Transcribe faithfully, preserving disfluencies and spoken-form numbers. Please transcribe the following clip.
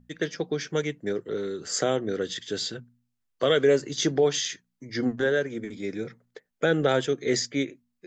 Fikir çok hoşuma gitmiyor, e, sarmıyor açıkçası. Bana biraz içi boş cümleler gibi geliyor. Ben daha çok eski